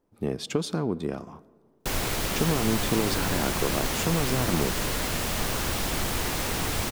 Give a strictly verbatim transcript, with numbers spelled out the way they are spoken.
Dnes, čo sa udialo? Čo ma nutilo zareagovať? Čo ma zarmútilo?